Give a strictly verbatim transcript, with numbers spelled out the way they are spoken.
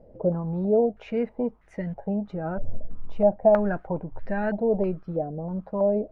Ekonomio ĉefe centriĝas ĉirkaŭ la produktado de diamantoj,